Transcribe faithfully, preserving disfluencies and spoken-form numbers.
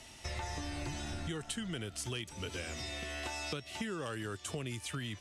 You're two minutes late, madame. But here are your twenty-three